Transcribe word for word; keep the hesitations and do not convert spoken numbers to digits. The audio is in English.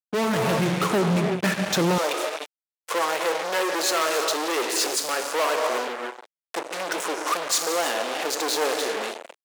Why have you called me back to life? For I had no desire to live since my bridegroom, the beautiful Prince Milan, has deserted me.